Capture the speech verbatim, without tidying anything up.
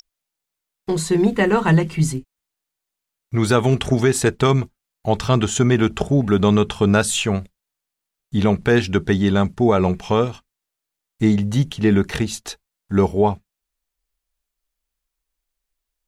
On se mit alors à l'accuser. Nous avons trouvé cet homme en train de semer le trouble dans notre nation. Il empêche de payer l'impôt à l'empereur et il dit qu'il est le Christ, le roi.